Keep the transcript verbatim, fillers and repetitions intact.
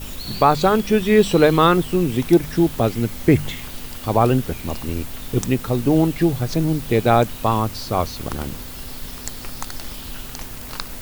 باسان چھُ زِ سلیمان سُنٛد ذِکر چھُ پزنہٕ پیٚٹھۍ حوالن پٮ۪ٹھ مبنی ابن خلدون چھُ ہسٮ۪ن ہُنٛد تعداد پانٛژھ ساس ونان۔